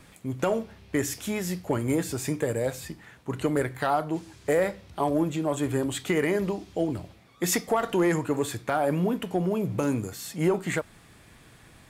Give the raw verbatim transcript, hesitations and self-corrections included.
Então, pesquise, conheça, se interesse, porque o mercado é aonde nós vivemos, querendo ou não. Esse quarto erro que eu vou citar é muito comum em bandas, e eu que já